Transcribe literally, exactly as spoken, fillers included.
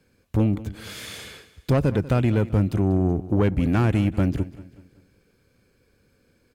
punct. Toate detaliile pentru webinarii, pentru